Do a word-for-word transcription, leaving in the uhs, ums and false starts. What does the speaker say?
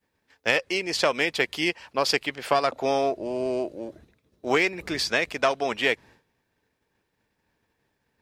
É, inicialmente aqui, nossa equipe fala com o, o, o Eniclis, né, que dá o bom dia.